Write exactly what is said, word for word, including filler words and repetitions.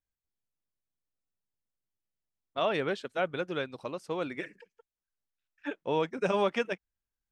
اه يا باشا بتاع بلاده، لانه خلاص هو اللي جاي. هو كده هو كده.